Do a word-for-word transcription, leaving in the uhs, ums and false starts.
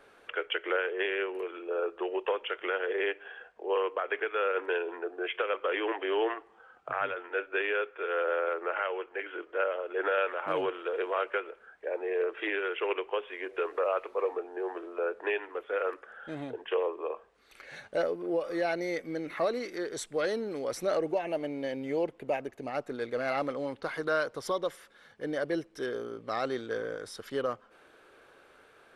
كانت شكلها ايه والضغوطات شكلها ايه، وبعد كده نشتغل بقى يوم بيوم على الناس ديت، نحاول نجذب ده لنا، نحاول وهكذا. يعني في شغل قاسي جدا بقى اعتبره من يوم الاثنين مساء ان شاء الله. يعني من حوالي اسبوعين واثناء رجوعنا من نيويورك بعد اجتماعات الجمعيه العامه للامم المتحده، تصادف اني قابلت معالي السفيره